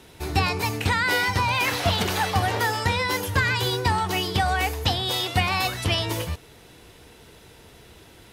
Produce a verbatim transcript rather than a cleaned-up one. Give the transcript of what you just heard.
Then the color pink or balloons flying over your favorite drink.